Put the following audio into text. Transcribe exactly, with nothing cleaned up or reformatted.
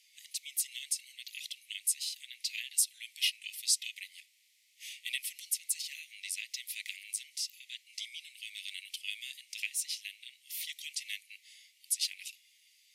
entmied sie neunzehnhundertachtundneunzig einen Teil des olympischen Dorfes Dobryня. In den fünfundzwanzig Jahren, die seitdem vergangen sind, arbeiten die Minenräumerinnen und Räumer in dreißig Ländern auf vier Kontinenten und sichern nach